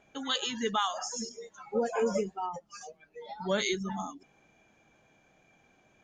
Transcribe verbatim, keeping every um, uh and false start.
What is it about? What is it about? What is it about?